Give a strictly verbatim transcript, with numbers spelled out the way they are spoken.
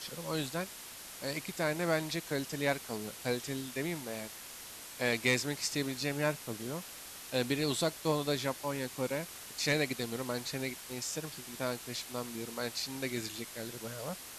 düşünüyorum. O yüzden e, iki tane bence kaliteli yer kalıyor. Kaliteli demeyeyim de yani. E, gezmek isteyebileceğim yer kalıyor. E, biri uzak doğuda Japonya, Kore. Çin'e de gidemiyorum. Ben Çin'e gitmeyi isterim çünkü bir tane arkadaşımdan biliyorum. Ben Çin'de gezilecek yerleri bayağı var.